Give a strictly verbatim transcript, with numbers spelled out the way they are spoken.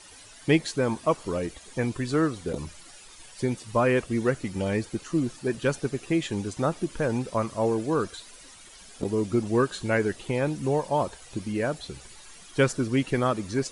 makes them upright, and preserves them, since by it we recognize the truth that justification does not depend on our works, although good works neither can nor ought to be absent, just as we cannot exist